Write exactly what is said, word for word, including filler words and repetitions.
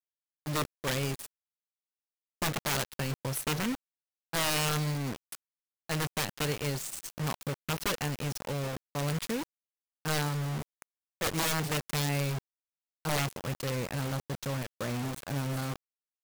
live brave, think about it twenty-four seven, um, and the fact that it is not for profit and is all voluntary. Um, but at the end of the day, I love what we do, and I love the joy it brings, and I love